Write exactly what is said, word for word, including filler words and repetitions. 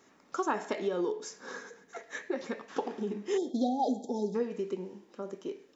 cause I have fat ear lobes then I cannot poke in ya it's !wah! very irritating cannot take it